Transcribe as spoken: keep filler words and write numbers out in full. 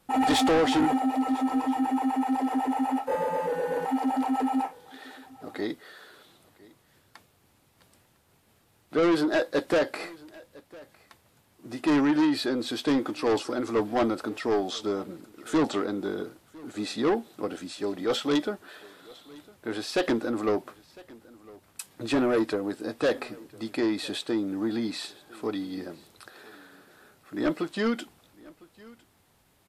distortion. Okay. There is an attack, decay release and sustain controls for envelope one that controls the filter and the V C O, or the V C O, the oscillator. There's a second envelope generator with attack, decay, sustain, release for the um, for the amplitude.